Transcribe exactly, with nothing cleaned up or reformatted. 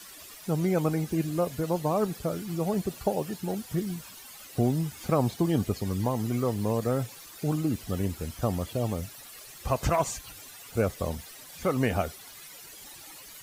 Jag menar inte illa, det var varmt här. Jag har inte tagit någonting. Hon framstod inte som en manlig lönnmördare och liknade inte en kammartjänare. Patrask, fräste han. Följ med här.